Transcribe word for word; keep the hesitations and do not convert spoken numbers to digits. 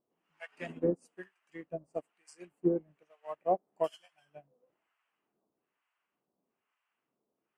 McKinley spilled three tons of diesel fuel into the water off Kotlin Island.